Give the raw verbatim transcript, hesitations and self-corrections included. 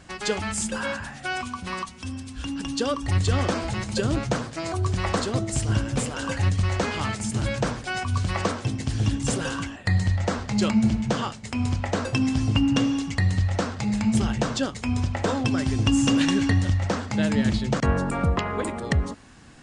Jump slide. Jump, jump, jump. Jump, slide, slide. Hop, slide. Slide. Jump, hop. Slide, jump. Oh my goodness. Bad reaction. Way to go.